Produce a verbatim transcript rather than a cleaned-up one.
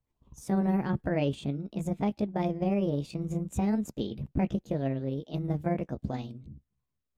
Sonar operation is affected by variations in sound speed, particularly in the vertical plane.